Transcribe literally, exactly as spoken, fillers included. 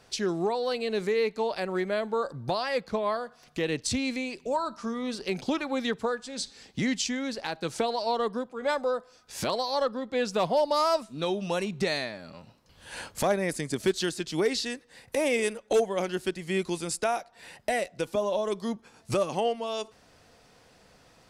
You're rolling in a vehicle, and remember, buy a car, get a T V or a cruise included with your purchase. You choose at the Fella Auto Group. Remember, Fella Auto Group is the home of no money down. Financing to fit your situation and over one hundred fifty vehicles in stock at the Fella Auto Group, the home of